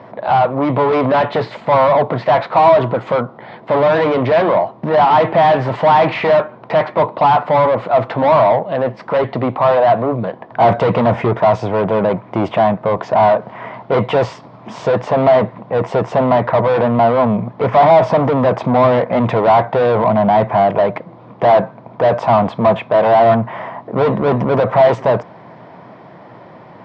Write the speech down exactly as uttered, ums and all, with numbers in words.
Uh, we believe not just for OpenStax College, but for, for learning in general. The iPad is the flagship textbook platform of, of tomorrow, and it's great to be part of that movement. I've taken a few classes where they're like these giant books. Uh, it just sits in my it sits in my cupboard in my room. If I have something that's more interactive on an iPad, like that, that sounds much better. I don't with with with a price that's